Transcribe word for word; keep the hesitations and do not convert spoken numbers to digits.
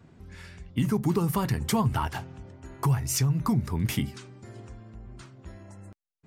一个不断发展壮大的灌香共同体。